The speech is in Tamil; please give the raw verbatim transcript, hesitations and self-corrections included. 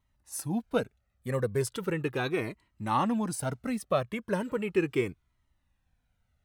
சூப்பர்! என்னோட பெஸ்ட் ஃப்ரெண்டுக்காக நானும் ஒரு சர்ப்ரைஸ் பார்ட்டி பிளான் பண்ணிட்டு இருக்கேன்.